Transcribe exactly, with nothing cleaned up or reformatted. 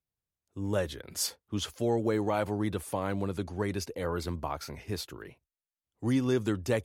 Legends, whose four-way rivalry defined one of the greatest eras in boxing history. Relive their decade